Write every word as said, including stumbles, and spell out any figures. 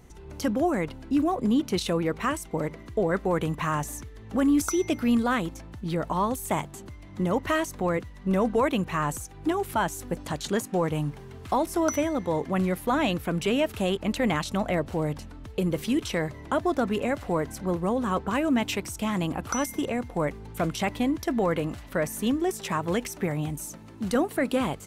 To board, you won't need to show your passport or boarding pass. When you see the green light, you're all set. No passport, no boarding pass, no fuss with touchless boarding. Also available when you're flying from J F K International Airport. In the future, Abu Dhabi airports will roll out biometric scanning across the airport from check-in to boarding for a seamless travel experience. Don't forget,